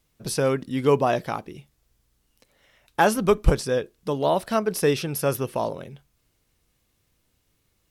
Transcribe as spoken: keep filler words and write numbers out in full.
episode, you go buy a copy. As the book puts it, the law of compensation says the following.